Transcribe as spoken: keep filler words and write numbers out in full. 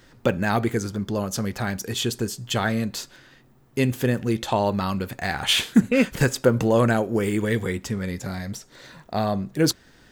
But now, because it's been blown up so many times, it's just this giant, infinitely tall mound of ash that's been blown out way, way, way too many times. Um, it was